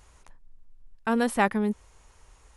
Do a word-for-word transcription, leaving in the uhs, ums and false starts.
on the sacrament.